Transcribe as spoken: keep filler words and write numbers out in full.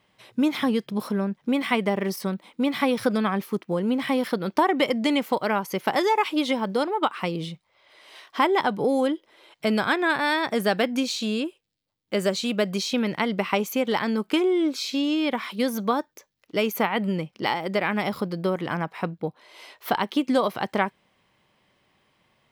مين حيطبخلن؟ مين حيدرسن؟ مين حياخدن على الفوتبول؟ مين حياخدن؟ طربق الدنيا فوق راسي. فإذا رح يجي هالدور ما بقى حيجي. هلأ بقول إنه أنا إذا بدي شي إذا شي بدي شي من قلبي حيصير، لأنه كل شي رح يزبط ليساعدني لأقدر أنا أخد الدور اللي أنا بحبه. فأكيد law of attraction